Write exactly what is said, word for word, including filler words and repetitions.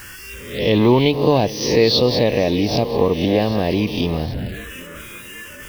El único acceso se realiza por vía marítima.